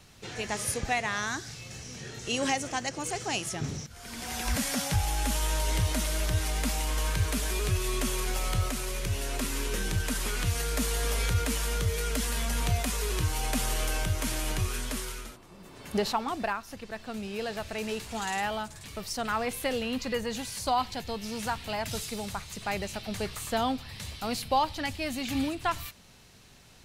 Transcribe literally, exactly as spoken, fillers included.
Tentar se superar e o resultado é consequência. Deixar um abraço aqui para Camila, já treinei com ela, profissional excelente, desejo sorte a todos os atletas que vão participar aí dessa competição. É um esporte, né, que exige muita